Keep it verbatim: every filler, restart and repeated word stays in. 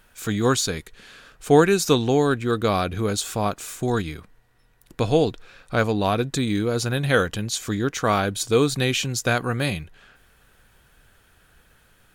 for your sake, for it is the Lord your God who has fought for you. Behold, I have allotted to you as an inheritance for your tribes those nations that remain,